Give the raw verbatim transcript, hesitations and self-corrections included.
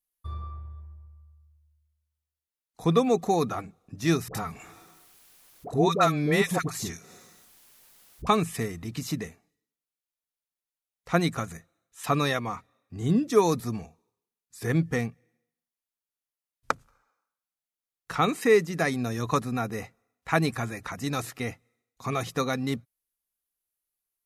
子ども講談じゅうさん講談名作集半生力士伝谷風佐野山人情相撲前編。寛政時代の横綱で谷風梶之助、この人が日